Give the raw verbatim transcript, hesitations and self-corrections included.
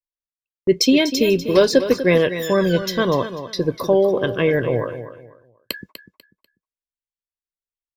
The T N T blows up the granite, forming a tunnel to the coal and iron ore.